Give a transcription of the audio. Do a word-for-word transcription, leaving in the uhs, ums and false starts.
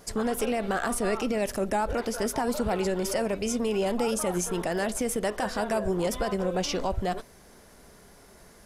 მონაწილეებმა ასევე კიდევ ერთხელ გააპროტესტეს თავისუფალი ზონის წევრების მირიან დეისაძის, ნიკა ნარციასა და კახა გაბუნიას პატიმრობაში ყოფნა.